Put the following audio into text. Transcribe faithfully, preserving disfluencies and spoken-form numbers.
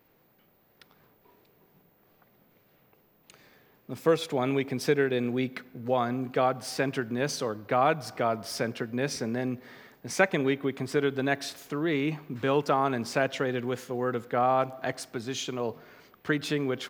The first one we considered in week one, God-centeredness or God's God-centeredness, and then the second week we considered the next three, built on and saturated with the Word of God, expositional preaching, which